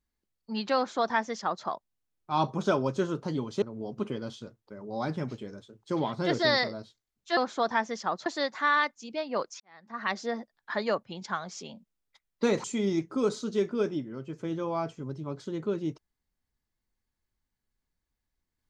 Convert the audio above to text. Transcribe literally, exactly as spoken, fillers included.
你就说他是小丑啊？不是，我就是他有些我不觉得是，对我完全不觉得是，就网上有些人说的是，就, 就说他是小丑，就是他即便有钱，他还是很有平常心。对，去各世界各地，比如去非洲啊，去什么地方，世界各地。